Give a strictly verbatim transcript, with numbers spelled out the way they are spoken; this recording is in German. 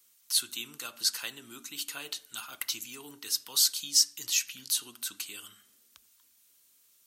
Zudem gab es keine Möglichkeit, nach Aktivierung des Boss-Keys ins Spiel zurückzukehren.